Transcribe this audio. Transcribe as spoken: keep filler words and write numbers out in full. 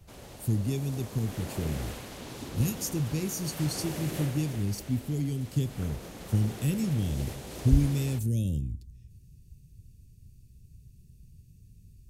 Forgiving the perpetrator. That's the basis for seeking forgiveness before Yom Kippur from anyone who we may have wronged.